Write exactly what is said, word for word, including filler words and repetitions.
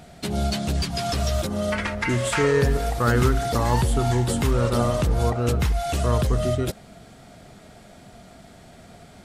पीछे private किताब्स, books वगैरह और प्रॉपर्टी के